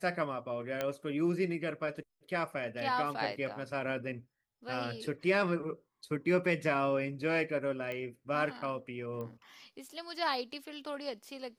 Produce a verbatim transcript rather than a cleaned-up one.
पैसा कमा पाओगे, उसको यूज ही नहीं कर पाए तो क्या फायदा है? काम करके अपना सारा दिन, छुट्टियां छुट्टियों पे जाओ, एंजॉय करो लाइफ, बाहर खाओ पियो। इसलिए मुझे आईटी फील्ड थोड़ी अच्छी लगती